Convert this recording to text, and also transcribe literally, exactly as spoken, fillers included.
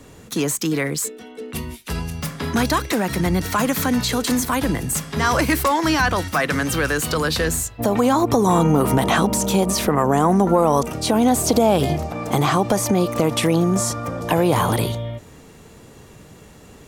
Kia Steeders. My doctor recommended VitaFun Children's Vitamins. Now, if only adult vitamins were this delicious. The We All Belong movement helps kids from around the world join us today and help us make their dreams a reality.